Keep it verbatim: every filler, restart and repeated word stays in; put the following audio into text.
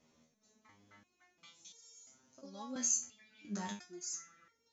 Lowest Darkness.